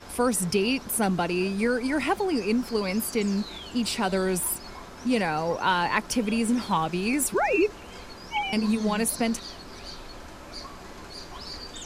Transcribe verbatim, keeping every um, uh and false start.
first date somebody, you're you're heavily influenced in each other's, you know, uh, activities and hobbies, right? And you want to spend